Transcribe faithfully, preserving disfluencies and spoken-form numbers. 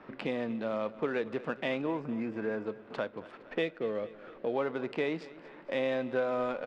You can uh, put it at different angles and use it as a type of pick or, a, or whatever the case. And uh,